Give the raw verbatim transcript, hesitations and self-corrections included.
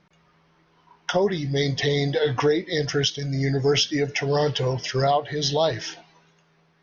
Cody maintained a great interest in the University of Toronto throughout his life.